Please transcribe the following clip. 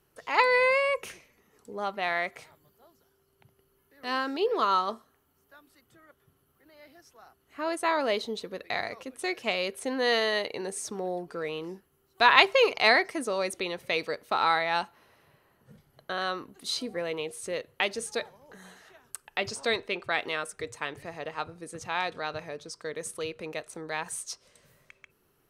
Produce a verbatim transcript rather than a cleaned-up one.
Eric! Love Eric. Uh, meanwhile, how is our relationship with Eric? It's okay. It's in the in the small green. But I think Eric has always been a favorite for Arya. Um, she really needs to. I just don't. I just don't think right now is a good time for her to have a visitor. I'd rather her just go to sleep and get some rest.